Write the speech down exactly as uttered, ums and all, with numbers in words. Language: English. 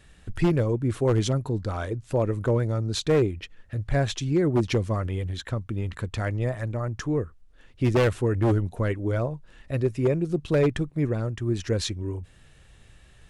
Peppino, before his uncle died, thought of going on the stage, and passed a year with Giovanni and his company in Catania and on tour. He therefore knew him quite well, and at the end of the play took me round to his dressing-room.